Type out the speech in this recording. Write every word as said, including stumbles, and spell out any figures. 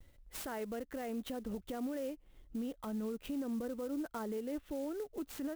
cyber क्राईमच्या धोक्यामुळे मी अनोळखी नंबरवरून आलेले फोन उचलत